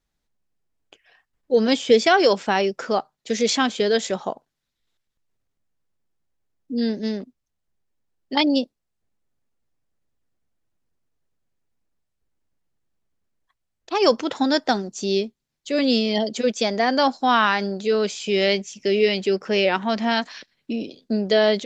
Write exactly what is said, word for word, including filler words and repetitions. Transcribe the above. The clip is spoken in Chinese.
我们学校有法语课，就是上学的时候。嗯嗯，那你它有不同的等级，就是你就是简单的话，你就学几个月你就可以，然后它语你的